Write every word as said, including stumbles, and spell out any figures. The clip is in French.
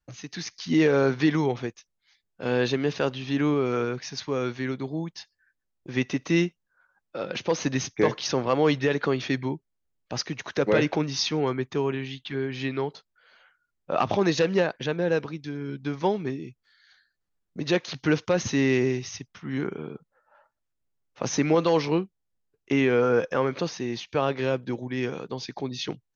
C'est tout ce qui est euh, vélo en fait. Euh, j'aime bien faire du vélo, euh, que ce soit vélo de route, V T T. Euh, je pense que c'est des sports Ok. qui sont vraiment idéaux quand il fait beau. Parce que du coup, t'as pas les Ouais. conditions euh, météorologiques euh, gênantes. Euh, après, on n'est jamais à, jamais à l'abri de, de vent, mais, mais déjà qu'il pleuve pas, c'est c'est plus, euh, enfin, c'est moins dangereux. Et, euh, et en même temps, c'est super agréable de rouler euh, dans ces conditions.